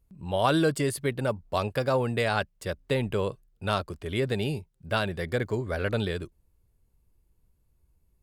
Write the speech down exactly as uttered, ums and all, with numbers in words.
మాల్లో చేసిపెట్టిన బంకగా ఉండే ఆ చెత్తేంటో నాకు తెలియదని దాని దగ్గరకు వెళ్ళడం లేదు.